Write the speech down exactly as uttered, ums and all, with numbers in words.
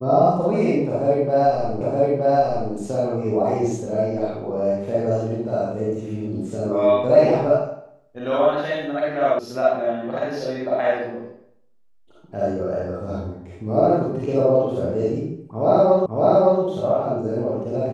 فطبيعي انت خارج بقى انت خارج بقى من ثانوي وعايز تريح، وكفايه بقى اللي انت تعبت فيه من ثانوي، اه تريح بقى. اللي هو انا شايف ان انا كده، بس لا يعني الواحد لسه بيبدأ حياته برضه. ايوه ايوه فاهمك. ما انا كنت كده برضو في اعدادي. هو انا برضو بصراحه زي ما قلت لك،